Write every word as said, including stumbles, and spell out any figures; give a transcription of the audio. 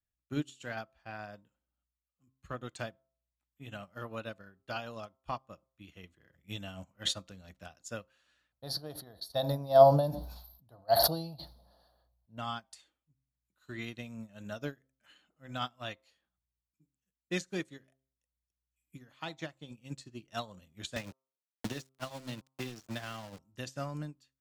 Bootstrap had prototype, you know, or whatever, dialog pop-up behavior, you know, or something like that. So basically, if you're extending the element directly, not creating another, or not like, basically if you're you're hijacking into the element, you're saying this element is now this element,